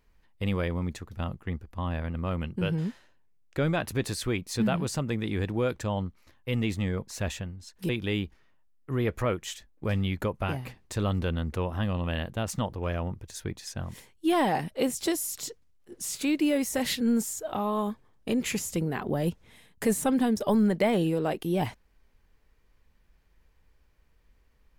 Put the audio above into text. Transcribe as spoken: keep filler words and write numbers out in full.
anyway when we talk about green papaya in a moment. But mm-hmm. going back to Bittersweet, so mm-hmm. that was something that you had worked on in these New York sessions, completely reapproached when you got back yeah. to London and thought, hang on a minute, that's not the way I want Bittersweet to sound. Yeah, it's just studio sessions are interesting that way, because sometimes on the day you're like, yeah,